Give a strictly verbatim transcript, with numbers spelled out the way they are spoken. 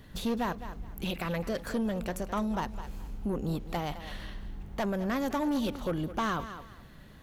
ที่แบบเหตุการณ์นั้นเกิดขึ้นมันก็จะต้องแบบหงุดหงิดแต่แต่มันน่าจะต้องมีเหตุผลหรือเปล่า